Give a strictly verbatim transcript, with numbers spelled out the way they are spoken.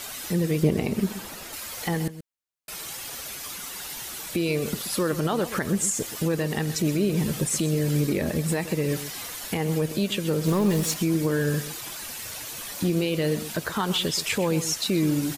in the beginning, and being sort of another prince within M T V, kind of the senior media executive. And with each of those moments, you were, you made a, a conscious choice to